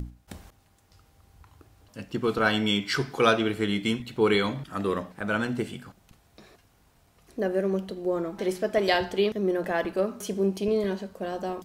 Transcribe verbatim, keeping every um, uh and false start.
È tipo tra i miei cioccolati preferiti, tipo Oreo. Adoro, è veramente figo. Davvero molto buono. Rispetto agli altri è meno carico. Questi puntini nella cioccolata